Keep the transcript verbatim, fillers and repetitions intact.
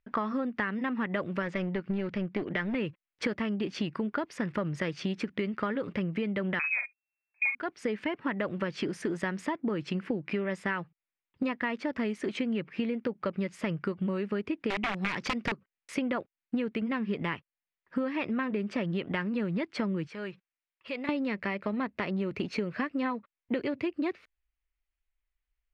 Có hơn tám năm hoạt động và giành được nhiều thành tựu đáng nể, trở thành địa chỉ cung cấp sản phẩm giải trí trực tuyến có lượng thành viên đông đảo. Cấp giấy phép hoạt động và chịu sự giám sát bởi chính phủ Curaçao. Nhà cái cho thấy sự chuyên nghiệp khi liên tục cập nhật sảnh cược mới với thiết kế đồ họa chân thực, sinh động, nhiều tính năng hiện đại, hứa hẹn mang đến trải nghiệm đáng nhớ nhất cho người chơi. Hiện nay nhà cái có mặt tại nhiều thị trường khác nhau, được yêu thích nhất